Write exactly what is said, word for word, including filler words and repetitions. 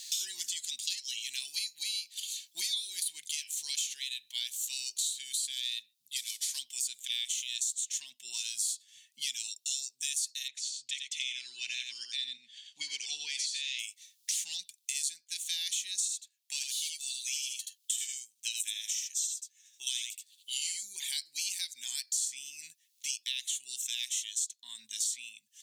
agree with you completely. You know, we, we, we always would get frustrated by folks who said, you know, Trump was a fascist, Trump was, you know, all this ex-dictator or whatever, and we would always say, Trump isn't the fascist, but he will lead to the fascist. Like, you ha- we have not seen the actual fascist on the scene.